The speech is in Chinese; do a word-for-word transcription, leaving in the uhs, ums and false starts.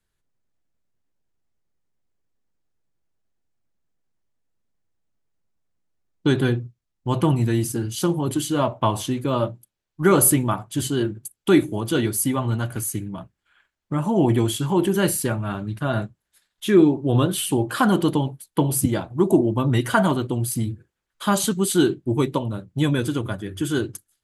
对对，我懂你的意思。生活就是要保持一个热心嘛，就是对活着有希望的那颗心嘛。然后我有时候就在想啊，你看，就我们所看到的东东西啊，如果我们没看到的东西，它是不是不会动呢？你有没有这种感觉？就是